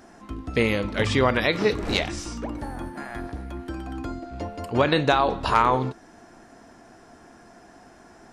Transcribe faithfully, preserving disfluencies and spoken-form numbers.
Bam. Are you on the exit? Yes. When in doubt, pound.